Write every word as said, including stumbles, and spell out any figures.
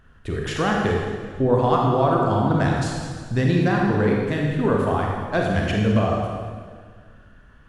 To extract it, pour hot water on the mass, then evaporate and purify as mentioned above.